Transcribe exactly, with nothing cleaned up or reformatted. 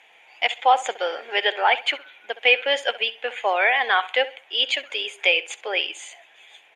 If possible, we would like to the papers a week before and after each of these dates, please.